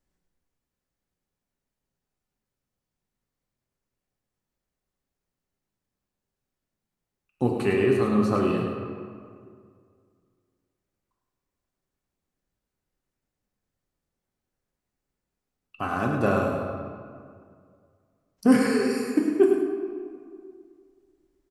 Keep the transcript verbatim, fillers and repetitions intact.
Ok, eso no lo sabía. Anda.